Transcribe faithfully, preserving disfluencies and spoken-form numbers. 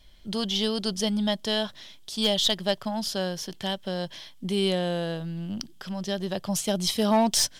d'autres géos, d'autres animateurs qui à chaque vacances euh, se tapent euh, des euh, comment dire des vacancières différentes